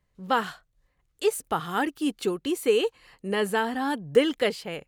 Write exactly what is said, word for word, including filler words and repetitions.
واہ! اس پہاڑ کی چوٹی سے نظارہ دلکش ہے!